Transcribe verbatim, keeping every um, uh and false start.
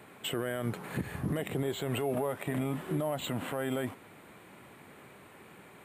around, mechanisms all working nice and freely.